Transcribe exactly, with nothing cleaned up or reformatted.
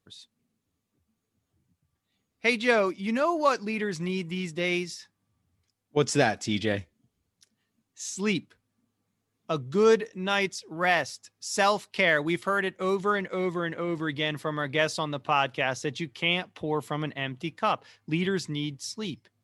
Hey, Joe, you know what leaders need these days? What's that, T J? Sleep. A good night's rest, self-care. We've heard it over and over and over again from our guests on the podcast that you can't pour from an empty cup. Leaders need sleep.